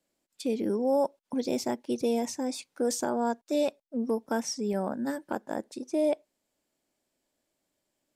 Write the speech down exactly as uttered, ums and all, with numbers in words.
ジェルを筆先で優しく触って動かすような形で